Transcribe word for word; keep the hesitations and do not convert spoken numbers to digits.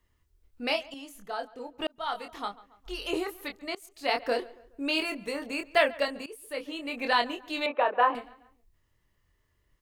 ਮੈਂ ਇਸ ਗੱਲ ਤੋਂ ਪ੍ਰਭਾਵਿਤ ਹਾਂ ਕੀ ਇਹ ਫਿਟਨੈਸ ਟਰੈਕਰ ਮੇਰੇ ਦਿਲ ਦੀ ਧੜਕਣ ਦੀ ਸਹੀ ਨਿਗਰਾਨੀ ਕਿਵੇਂ ਕਰਦਾ ਹੈ।